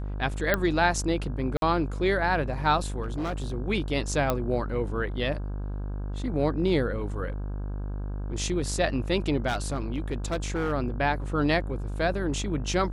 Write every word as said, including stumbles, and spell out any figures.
After every last snake had been gone clear out of the house for as much as a week, Aunt Sally warn't over it yet. She warn't near over it. When she was settin' thinking about something, you could touch her on the back of her neck with a feather and she would jump